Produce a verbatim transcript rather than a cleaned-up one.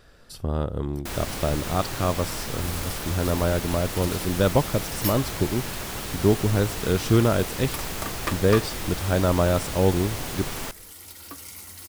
Zwar ähm, gab es da ein Artcar, was, äh, was von Heiner Meier gemalt worden ist. Und wer Bock hat, sich das mal anzugucken, die Doku heißt äh, Schöner als echt, die Welt mit Heiner Meiers Augen. Gibt